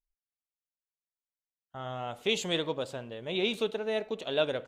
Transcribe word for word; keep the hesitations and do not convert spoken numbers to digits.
हाँ फिश मेरे को पसंद है, मैं यही सोच रहा था यार कुछ अलग रख